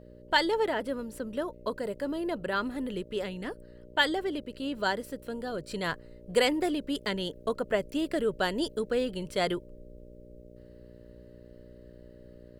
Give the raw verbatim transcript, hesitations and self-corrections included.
పల్లవ రాజవంశంలో ఒక రకమైన బ్రాహ్మణ లిపి అయిన పల్లవ లిపికి వారసత్వంగా వచ్చిన గ్రంథ లిపి అనే ఒక ప్రత్యేక రూపాన్ని ఉపయోగించారు.